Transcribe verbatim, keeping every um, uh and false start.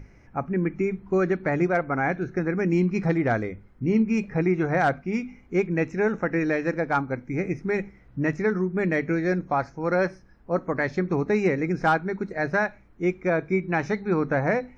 अपनी मिट्टी को जब पहली बार बनाए तो उसके अंदर में नीम की खली डालें। नीम की खली जो है आपकी एक नेचुरल फर्टिलाइजर का काम करती है। इसमें नेचुरल रूप में नाइट्रोजन, फास्फोरस और पोटेशियम तो होता ही है, लेकिन साथ में कुछ ऐसा एक कीटनाशक भी होता है